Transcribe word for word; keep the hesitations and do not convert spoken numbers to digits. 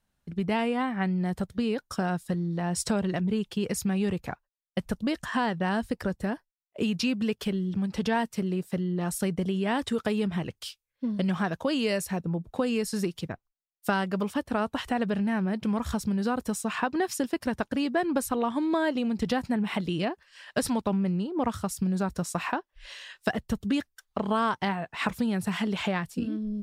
البداية عن تطبيق في الستور الأمريكي اسمه يوريكا. التطبيق هذا فكرته يجيب لك المنتجات اللي في الصيدليات ويقيمها لك م. إنه هذا كويس هذا مو كويس وزي كذا. فقبل فترة طحت على برنامج مرخص من وزارة الصحة بنفس الفكرة تقريبا، بس اللهم لمنتجاتنا المحلية، اسمه طمني، مرخص من وزارة الصحة. فالتطبيق رائع حرفيا، سهل لي حياتي. م.